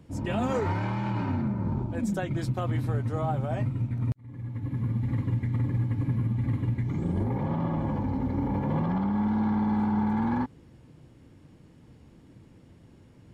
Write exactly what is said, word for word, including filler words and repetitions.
Let's go. Let's take this puppy for a drive, eh?